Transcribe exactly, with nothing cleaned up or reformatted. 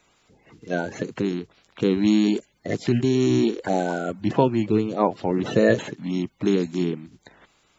Yeah, sec three. Okay, we actually uh before we going out for recess, we play a game.